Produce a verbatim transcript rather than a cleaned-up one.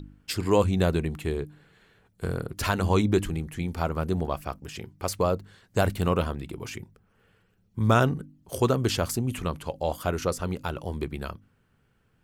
چه راهی نداریم که تنهایی بتونیم تو این پرونده موفق بشیم. پس باید در کنار هم دیگه باشیم. من خودم به شخصی میتونم تا آخرش از همین الان ببینم